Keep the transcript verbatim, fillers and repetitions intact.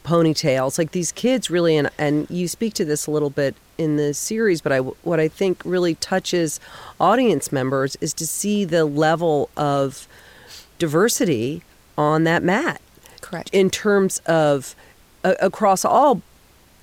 ponytails, like these kids really, and, and you speak to this a little bit in the series, but I, what I think really touches audience members is to see the level of diversity on that mat. Correct. In terms of uh, across all